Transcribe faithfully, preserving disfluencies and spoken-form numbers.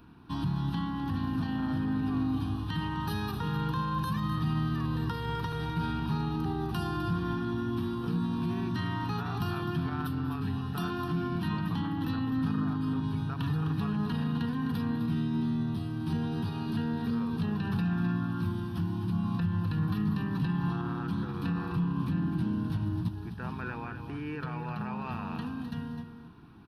Rawa-rawa.